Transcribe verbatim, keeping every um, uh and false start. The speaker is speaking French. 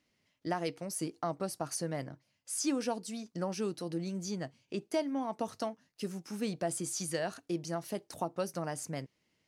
La réponse est un post par semaine. Si aujourd'hui, l'enjeu autour de LinkedIn est tellement important que vous pouvez y passer six heures, eh bien faites trois posts dans la semaine.